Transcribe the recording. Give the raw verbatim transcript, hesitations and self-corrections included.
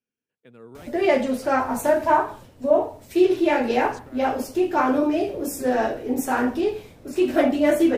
तो या जो उसका असर था वो फील किया गया, या उसके कानों में उस इंसान के उसकी घंटियां सी